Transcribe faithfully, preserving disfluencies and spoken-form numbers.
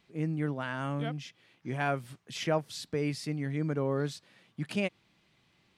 in your lounge. Yep. You have shelf space in your humidors. You can't